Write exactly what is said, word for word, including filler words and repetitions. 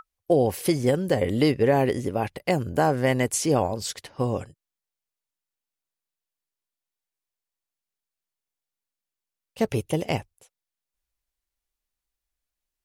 och fiender lurar i vartenda venetianskt hörn. Kapitel ett.